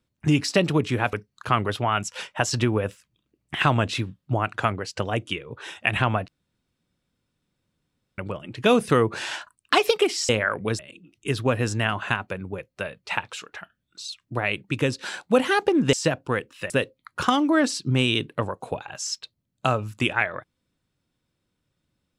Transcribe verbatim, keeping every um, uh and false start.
the extent to which you have what Congress wants has to do with how much you want Congress to like you and how much you're willing to go through. I think a share was is what has now happened with the tax returns, right? Because what happened, the separate thing, that Congress made a request of the I R S